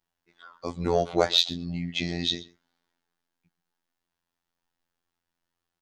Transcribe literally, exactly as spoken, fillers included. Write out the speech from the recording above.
of northwestern New Jersey.